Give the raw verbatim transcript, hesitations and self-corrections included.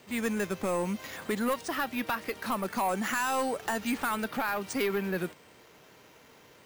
You in Liverpool. We'd love to have you back at Comic-Con. How have you found the crowds here in Liverpool?